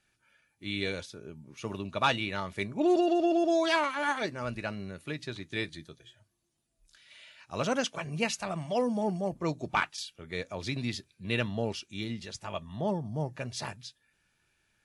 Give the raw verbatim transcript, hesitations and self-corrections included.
i sobre d'un cavall i anaven fent... i anaven tirant fletxes i trets i tot això. Aleshores, quan ja estaven molt, molt, molt preocupats, perquè els indis n'eren molts i ells estaven molt, molt cansats,